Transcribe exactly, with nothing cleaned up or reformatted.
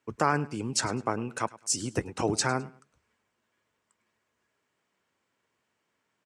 單點產品及指定套餐